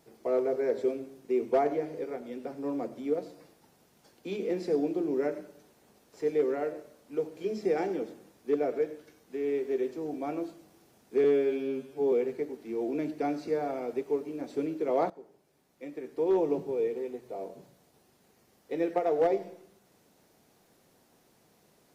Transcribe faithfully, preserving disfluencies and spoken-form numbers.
para la redacción de varias herramientas normativas y, en segundo lugar, celebrar los quince años de la Red de Derechos Humanos del Poder Ejecutivo, una instancia de coordinación y trabajo entre todos los poderes del Estado. En el Paraguay